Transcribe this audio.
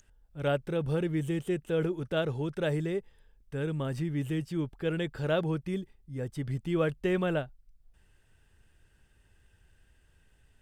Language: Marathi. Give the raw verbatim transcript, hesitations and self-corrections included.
रात्रभर विजेचे चढउतार होत राहिले तर माझी विजेची उपकरणे खराब होतील याची भीती वाटतेय मला.